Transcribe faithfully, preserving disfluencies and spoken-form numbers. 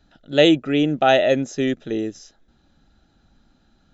Lay Green by N two, please.